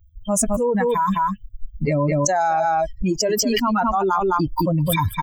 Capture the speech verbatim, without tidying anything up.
รอสักครู่นะคะเดี๋ยวจะมีเจ้าหน้าที่เข้ามาต้อนรับอีกคนค่ะ